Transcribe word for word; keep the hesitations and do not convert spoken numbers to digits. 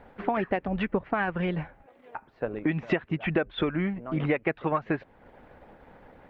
L'enfant est attendu pour fin avril. Une certitude absolue, il y a quatre-vingt-seize